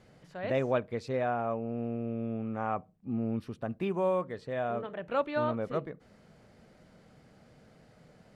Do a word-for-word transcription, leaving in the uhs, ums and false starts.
Eso es. Da igual que sea una, un sustantivo, que sea... Un nombre propio. Un nombre sí. propio.